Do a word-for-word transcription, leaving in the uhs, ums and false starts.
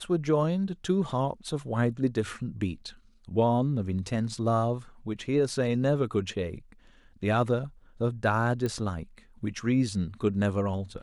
were joined two hearts of widely different beat, one of intense love, which hearsay never could shake, the other of dire dislike, which reason could never alter.